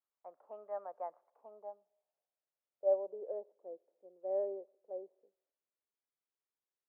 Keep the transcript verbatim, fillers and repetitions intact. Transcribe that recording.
and kingdom against kingdom. There will be earthquakes in various places.